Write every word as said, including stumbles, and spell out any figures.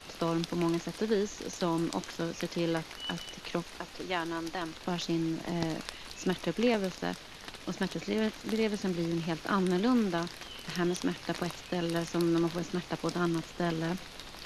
storm på många sätt och vis som också ser till att, att, kropp, att hjärnan dämpar sin eh, smärtupplevelse. Och smärtupplevelsen blir ju helt annorlunda. Det här med smärta på ett ställe som när man får smärta på ett annat ställe.